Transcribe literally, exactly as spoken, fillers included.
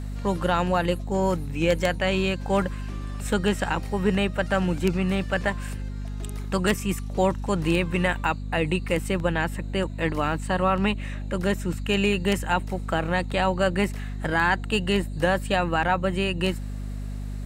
Programme वाले को दिया जाता है ये कोड। सो गैस आपको भी नहीं पता, मुझे भी नहीं पता। तो गैस इस कोड को दिए बिना आप आईडी कैसे बना सकते हो एडवांस सर्वर में। तो गैस उसके लिए गैस आपको करना क्या होगा, गैस रात के गैस दस या बारह बजे गैस